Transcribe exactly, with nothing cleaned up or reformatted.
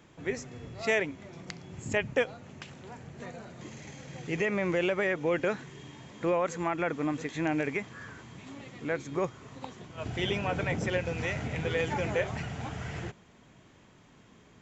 With sharing set. ఇదే మేము వెళ్ళబోయే బోటు. టూ అవర్స్ మాట్లాడుకున్నాం సిక్స్టీన్ హండ్రెడ్కి. Let's go. ఫీలింగ్ మాత్రం ఎక్సలెంట్ ఉంది ఇందులో వెళ్తుంటే.